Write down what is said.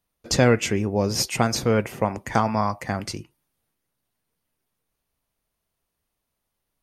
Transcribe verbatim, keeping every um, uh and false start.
The territory was transferred from Kalmar County.